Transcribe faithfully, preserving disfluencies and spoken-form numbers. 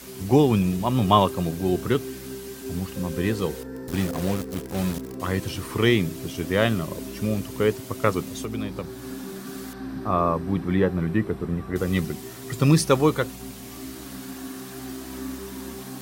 Голову, мало кому в голову придет, а может он обрезал. Блин, а может быть он... А это же фрейм, это же реально. А почему он только это показывает? Особенно это а, будет влиять на людей, которые никогда не были. Просто мы с тобой как...